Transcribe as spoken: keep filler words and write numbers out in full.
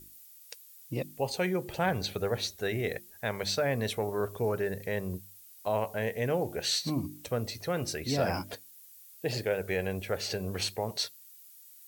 Yep. What are your plans for the rest of the year? And we're saying this while we're recording in uh, in August mm. twenty twenty. Yeah. So this is going to be an interesting response.